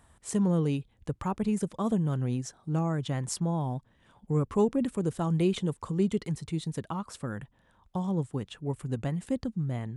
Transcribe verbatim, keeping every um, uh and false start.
Similarly, the properties of other nunneries, large and small, were appropriated for the foundation of collegiate institutions at Oxford, all of which were for the benefit of men.